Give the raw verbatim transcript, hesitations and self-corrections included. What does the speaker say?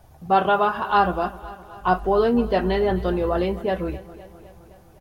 barra baja Arba, apodo en internet de Antonio Valencia Ruiz.